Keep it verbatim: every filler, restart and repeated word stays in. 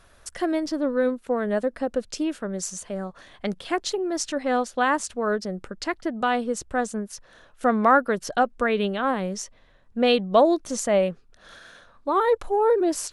come into the room for another cup of tea for Missus Hale, and catching Mister Hale's last words and protected by his presence from Margaret's upbraiding eyes, made bold to say, "My poor Mister